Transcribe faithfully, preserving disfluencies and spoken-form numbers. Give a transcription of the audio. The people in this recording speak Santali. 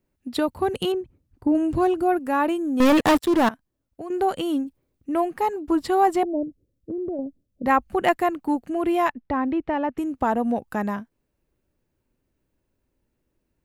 ᱡᱚᱠᱷᱚᱱ ᱤᱧ ᱠᱩᱢᱵᱷᱚᱞᱜᱚᱲ ᱜᱟᱲ ᱤᱧ ᱧᱮᱞ ᱟᱹᱪᱩᱨᱟ ᱩᱱᱫᱚ ᱤᱧ ᱱᱚᱝᱠᱟᱧ ᱵᱩᱡᱷᱟᱹᱣᱟ ᱡᱮᱢᱚᱱ ᱤᱧ ᱫᱚ ᱨᱟᱹᱯᱩᱫ ᱟᱠᱟᱱ ᱠᱩᱠᱢᱩ ᱨᱮᱭᱟᱜ ᱴᱟᱺᱰᱤ ᱛᱟᱞᱟᱛᱤᱧ ᱯᱟᱨᱚᱢᱚᱜ ᱠᱟᱱᱟ ᱾